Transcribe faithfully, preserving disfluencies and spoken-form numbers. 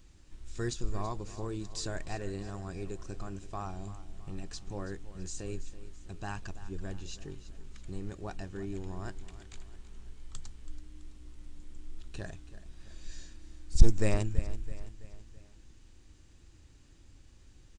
First of all, before you start editing, I want you to click on the file and export and save a backup of your registry. Name it whatever you want. Okay. So then